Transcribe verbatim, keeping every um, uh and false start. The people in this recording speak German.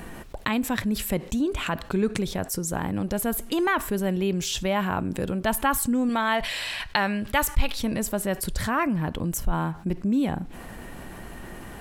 einfach nicht verdient hat, glücklicher zu sein und dass er es immer für sein Leben schwer haben wird und dass das nun mal ähm, das Päckchen ist, was er zu tragen hat, und zwar mit mir.